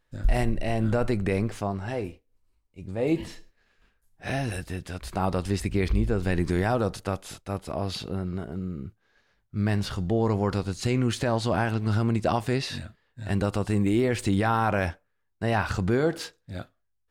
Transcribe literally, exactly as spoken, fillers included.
Ja. En, en ja. dat ik denk van, hé, hey, ik weet... Hè, dat, dat, nou, dat wist ik eerst niet, dat weet ik door jou. Dat, dat, dat als een, een mens geboren wordt, dat het zenuwstelsel eigenlijk nog helemaal niet af is. Ja. Ja. En dat dat in de eerste jaren, nou ja, gebeurt. Ja.